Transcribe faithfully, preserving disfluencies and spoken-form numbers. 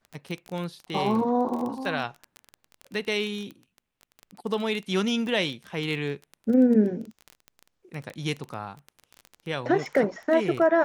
結婚して、そしたらだいたい子供入れてよにんぐらい入れるうん、なんか家とか部屋をもう確か買っに最初て、から